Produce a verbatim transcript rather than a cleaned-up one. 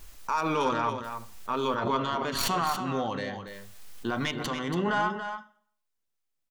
Allora, allora, quando una persona muore, la mettono in una